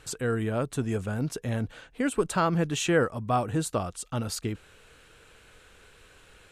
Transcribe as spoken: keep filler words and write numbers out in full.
area to the event, and here's what Tom had to share about his thoughts on Escape.